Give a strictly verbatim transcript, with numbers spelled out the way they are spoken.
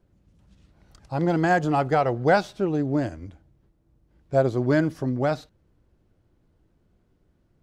I'm going to imagine I've got a westerly wind, that is a wind from west